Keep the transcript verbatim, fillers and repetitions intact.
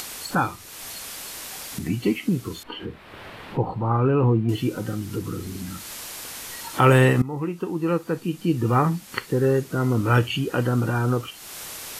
Tak, výtečný postřeh, pochválil ho Jiří Adam z Dobrovína. Ale mohli to udělat taky ti dva, které tam mladší Adam ráno